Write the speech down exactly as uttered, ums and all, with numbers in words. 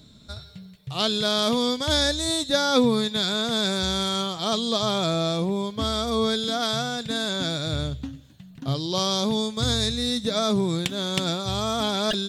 اللهم لجاهنا اللهم مولانا اللهم لجاهنا